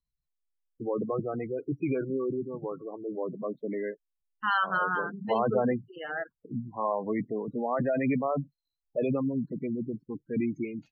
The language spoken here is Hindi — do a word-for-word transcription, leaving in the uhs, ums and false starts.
वाटर पार्क जाने का, इतनी गर्मी हो रही है तो वाटर हम लोग वाटर पार्क चले गए। हाँ हाँ हाँ वहाँ जाने यार। हाँ वही तो तो वहाँ जाने के बाद पहले तो हम लोग टिकट विकेट बुक करी, चेंज